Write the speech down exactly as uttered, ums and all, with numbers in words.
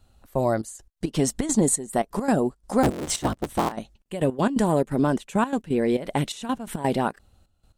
forms. Because businesses that grow, grow with Shopify. Get a one dollar per month trial period at Shopify dot com.